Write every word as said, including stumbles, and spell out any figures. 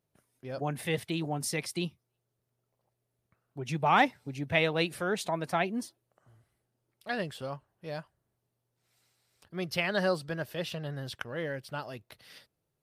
Yep. one fifty, one sixty. Would you buy? Would you pay a late first on the Titans? I think so, yeah. I mean, Tannehill's been efficient in his career. It's not like